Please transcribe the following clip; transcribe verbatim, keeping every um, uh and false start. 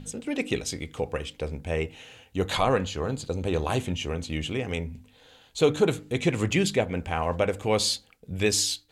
So it's ridiculous. A corporation doesn't pay your car insurance. It doesn't pay your life insurance usually. I mean, so it could have it could have reduced government power. But of course, this